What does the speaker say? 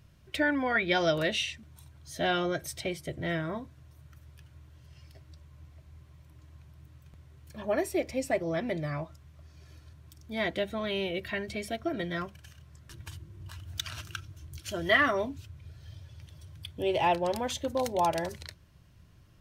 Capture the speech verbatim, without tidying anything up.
turn more yellowish. So let's taste it now. I want to say it tastes like lemon now. Yeah, definitely, it kind of tastes like lemon now. So now, we need to add one more scoop of water.